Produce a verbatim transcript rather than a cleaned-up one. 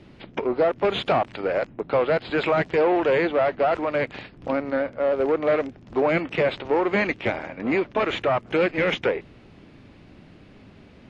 But we've got to put a stop to that, because that's just like the old days, by God, when they when uh, uh, they wouldn't let them go in and cast a vote of any kind. And you've put a stop to it in your state.